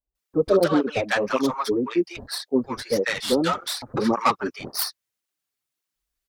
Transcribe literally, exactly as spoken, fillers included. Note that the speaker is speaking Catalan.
Tota Tota l'habilitat dels homes polítics consisteix, doncs, a formar partits.